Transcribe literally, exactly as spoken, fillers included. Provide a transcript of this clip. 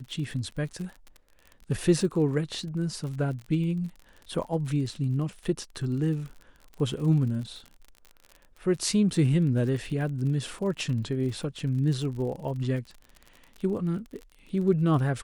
the chief inspector. The physical wretchedness of that being, so obviously not fit to live, was ominous, for it seemed to him that if he had the misfortune to be such a miserable object, he would not, he would not have